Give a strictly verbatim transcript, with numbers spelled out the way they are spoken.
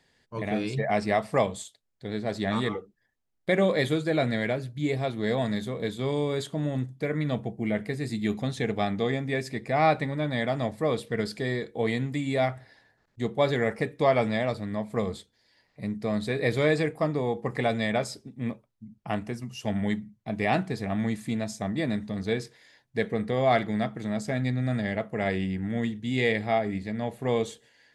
Ok. Eran, se hacía frost, entonces hacían Ajá. hielo. Pero eso es de las neveras viejas, weón. Eso, eso es como un término popular que se siguió conservando hoy en día. Es que, que, ah, tengo una nevera no frost, pero es que hoy en día yo puedo asegurar que todas las neveras son no frost. Entonces, eso debe ser cuando, porque las neveras no- antes son muy, de antes eran muy finas también. Entonces, de pronto alguna persona está vendiendo una nevera por ahí muy vieja y dice no frost.